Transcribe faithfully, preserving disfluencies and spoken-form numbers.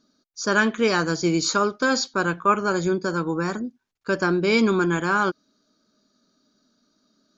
Seran creades i dissoltes per acord de la Junta de Govern, que també nomenarà el